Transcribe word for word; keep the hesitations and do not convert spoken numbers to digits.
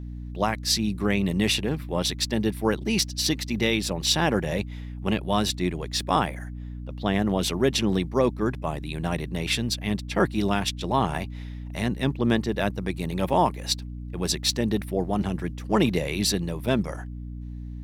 Black Sea Grain Initiative was extended for at least sixty days on Saturday when it was due to expire. The plan was originally brokered by the United Nations and Turkey last July and implemented at the beginning of August. It was extended for one hundred twenty days in November.